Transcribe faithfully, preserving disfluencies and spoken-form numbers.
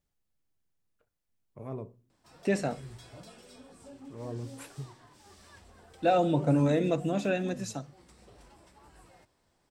غلط. تسعة. غلط. لا، هم كانوا يا إما اتناشر يا إما تسعة.